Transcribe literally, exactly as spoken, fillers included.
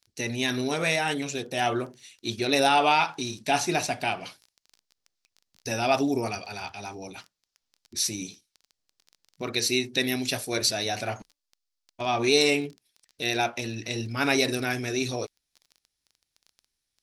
tenía nueve años, te hablo, y yo le daba y casi la sacaba. Te daba duro a la, a la, a la bola. Sí, porque sí tenía mucha fuerza y atrapaba bien. El, el, el manager de una vez me dijo,